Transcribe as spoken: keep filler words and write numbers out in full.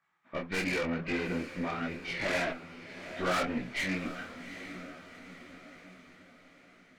a video I did of my cat driving a Jeep.